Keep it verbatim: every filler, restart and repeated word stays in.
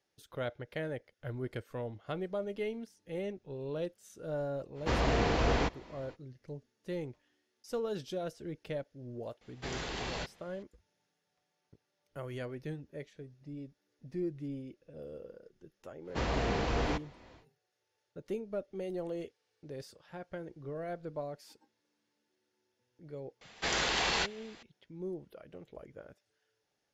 Scrap Mechanic. I'm Wicked from Honey Bunny Games, and let's uh, let's get to our little thing. So let's just recap what we did last time. Oh yeah, we didn't actually did do the uh, the timer the, the thing, but manually this will happen. Grab the box, go. It moved. I don't like that.